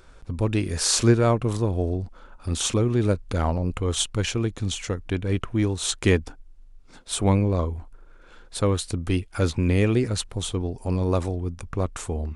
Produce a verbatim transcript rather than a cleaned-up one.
The body is slid out of the hall and slowly let down onto a specially constructed eight-wheel skid, swung low, so as to be as nearly as possible on a level with the platform.